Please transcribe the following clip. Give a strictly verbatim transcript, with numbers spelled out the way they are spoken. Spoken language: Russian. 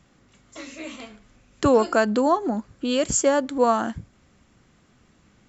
тока дому версия два